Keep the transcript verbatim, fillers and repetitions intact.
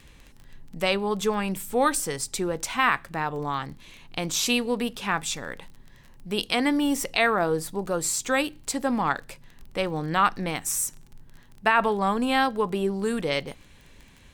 They will join forces to attack Babylon, and she will be captured. The enemy's arrows will go straight to the mark. They will not miss. Babylonia will be looted,